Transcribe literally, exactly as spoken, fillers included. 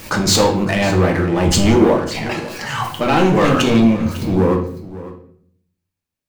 consultant ad writer like you are, Ken. But I'm thinking we're